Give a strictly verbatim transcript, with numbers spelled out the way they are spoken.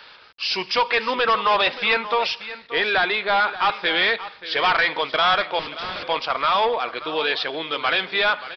Su choque número novecientos en la Liga A C B se va a reencontrar con Ponsarnau, al que tuvo de segundo en Valencia.